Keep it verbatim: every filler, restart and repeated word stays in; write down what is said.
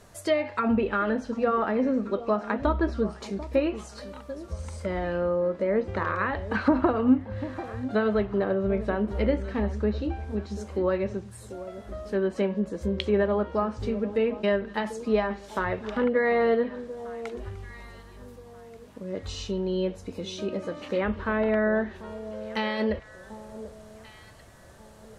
Stick, I'm gonna be honest with y'all, I guess this is lip gloss. I thought this was toothpaste, so there's that. um I was like, no, it doesn't make sense. It is kind of squishy, which is cool. I guess it's sort of the same consistency that a lip gloss tube would be. We have S P F five hundred, which she needs because she is a vampire, and